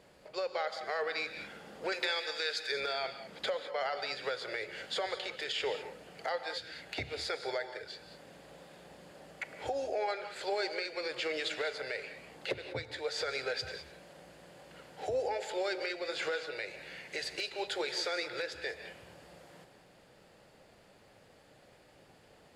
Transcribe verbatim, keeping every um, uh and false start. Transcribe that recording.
Blood Box already went down the list and uh, talked about Ali's resume, so I'm gonna keep this short. I'll just keep it simple like this. Who on Floyd Mayweather Junior's resume can equate to a Sonny Liston? Who on Floyd Mayweather's resume is equal to a Sonny Liston?